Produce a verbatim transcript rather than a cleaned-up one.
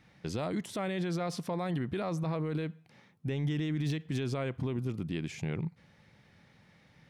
ceza. üç saniye cezası falan gibi biraz daha böyle dengeleyebilecek bir ceza yapılabilirdi diye düşünüyorum.